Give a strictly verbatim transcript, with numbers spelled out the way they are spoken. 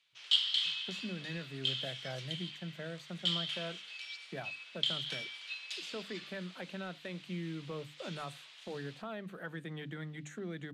listen to an interview with that guy, maybe Tim Ferriss, something like that. Yeah, that sounds great. Sophie, Kim, I cannot thank you both enough for your time, for everything you're doing. You truly do